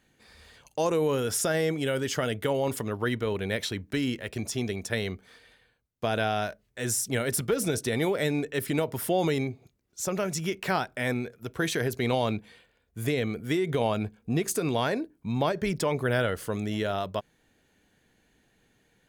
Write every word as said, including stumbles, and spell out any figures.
Ottawa are the same. You know, they're trying to go on from the rebuild and actually be a contending team. But uh, as you know, it's a business, Daniel. And if you're not performing, sometimes you get cut. And the pressure has been on them. They're gone. Next in line might be Don Granato from the uh,